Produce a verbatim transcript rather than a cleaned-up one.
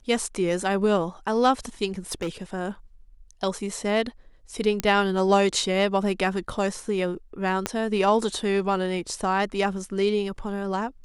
"Yes, dears, I will. I love to think and speak of her," Elsie said, sitting down in a low chair while they gathered closely around her, the older two, one on each side, the others leaning upon her lap.